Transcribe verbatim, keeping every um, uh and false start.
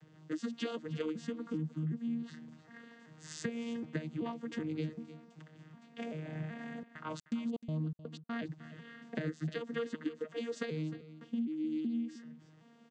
This is Joe from Joey's Super Cool Food Reviews, saying thank you all for tuning in, and I'll see you on the flip side. This is Joe from Joey's Super Cool Food Reviews saying peace.